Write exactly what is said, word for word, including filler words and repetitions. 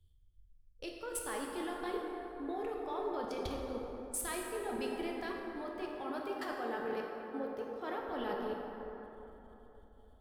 ଏକ ସାଇକେଲ ପାଇଁ ମୋର କମ୍ ବଜେଟ୍ ହେତୁ ସାଇକେଲ ବିକ୍ରେତା ମୋତେ ଅଣଦେଖା କଲାବେଳେ ମୋତେ ଖରାପ ଲାଗେ।